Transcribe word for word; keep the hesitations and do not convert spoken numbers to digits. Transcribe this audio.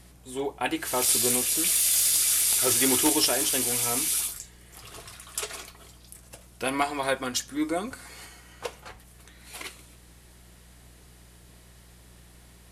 so adäquat zu benutzen, also die motorische Einschränkungen haben. Dann machen wir halt mal einen Spülgang.